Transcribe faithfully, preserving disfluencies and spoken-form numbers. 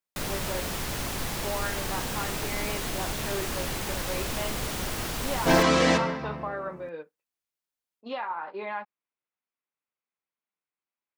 was like born in that time period, so that shows the generation. Yeah, you're not so far removed. Yeah, you're not